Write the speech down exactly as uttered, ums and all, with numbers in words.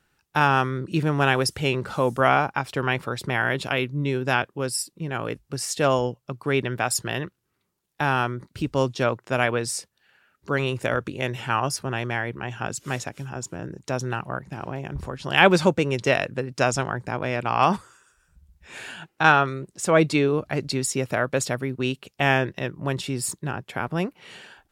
Um, even when I was paying Cobra after my first marriage, I knew that was, you know, it was still a great investment. Um, people joked that I was bringing therapy in-house when I married my husband, my second husband. It does not work that way, unfortunately. I was hoping it did, but it doesn't work that way at all. um, so I do, I do see a therapist every week, and, and when she's not traveling.